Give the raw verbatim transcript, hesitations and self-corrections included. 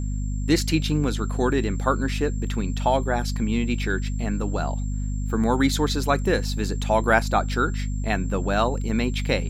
This teaching was recorded in partnership between Tallgrass Community Church and The Well. For more resources like this, visit tallgrass dot church and the well m h k